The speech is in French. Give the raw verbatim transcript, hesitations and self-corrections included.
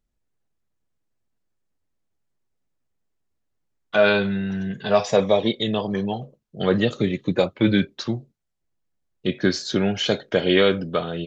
Euh, alors ça varie énormément. On va dire que j'écoute un peu de tout et que selon chaque période, ben,